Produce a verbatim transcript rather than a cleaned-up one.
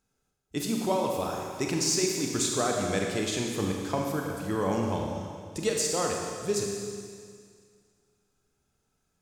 If you qualify, they can safely prescribe you medication from the comfort of your own home. To get started, visit